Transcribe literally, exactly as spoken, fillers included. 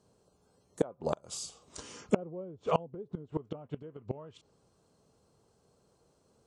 God bless. That was All Business with Doctor David Borsch.